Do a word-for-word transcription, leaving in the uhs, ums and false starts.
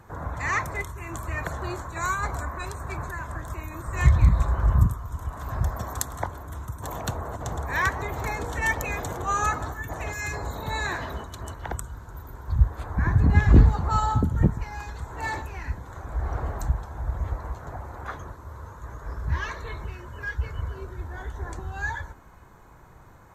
After ten steps, please jog or posting trot for ten seconds. After ten seconds, walk for ten steps. After that, you will hold for ten seconds. After ten seconds, please reverse your horse.